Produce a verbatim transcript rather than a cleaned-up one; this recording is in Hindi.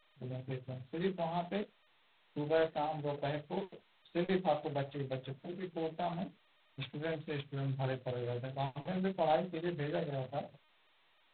सिर्फ वहाँ पे सुबह शाम दोपहर को सिर्फ आपको बच्चे बच्चे भी होता है, स्टूडेंट से स्टूडेंट भरे पड़े रहते हैं। तो हमने भी पढ़ाई के लिए भेजा गया था